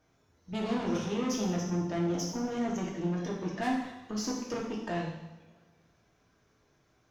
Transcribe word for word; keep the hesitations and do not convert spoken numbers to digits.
Vive en los ríos y en las montañas húmedas del clima tropical o subtropical.